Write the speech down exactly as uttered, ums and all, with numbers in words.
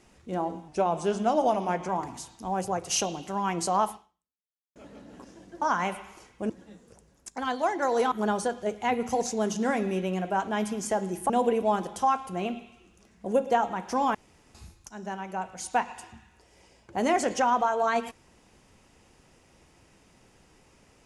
you know, jobs. There's another one of my drawings. I always like to show my drawings off. Five, when, and I learned early on when I was at the agricultural engineering meeting in about nineteen seventy-five, nobody wanted to talk to me. I whipped out my drawing, and then I got respect. And there's a job I like.